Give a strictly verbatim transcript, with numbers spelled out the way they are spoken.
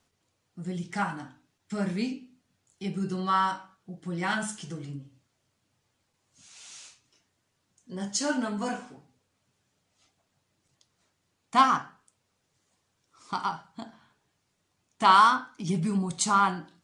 velikana. Prvi je bil doma v Poljanski dolini, na Črnem vrhu. Ta, ta je bil močan